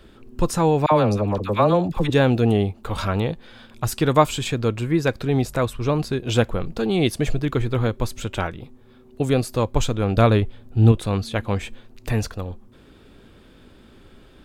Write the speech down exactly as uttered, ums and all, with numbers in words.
Pocałowałem zamordowaną, powiedziałem do niej kochanie, a skierowawszy się do drzwi, za którymi stał służący, rzekłem, to nic, myśmy tylko się trochę posprzeczali. Mówiąc to, poszedłem dalej, nucąc jakąś tęskną